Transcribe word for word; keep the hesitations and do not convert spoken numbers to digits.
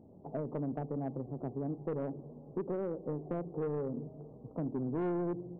he comentat en altres ocasions, però sí que és cert que els continguts,